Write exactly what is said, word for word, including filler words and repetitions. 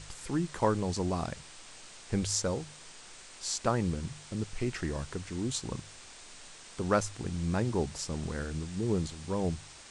three cardinals alive, himself, Steinman, and the Patriarch of Jerusalem. The rest lay mangled somewhere in the ruins of Rome,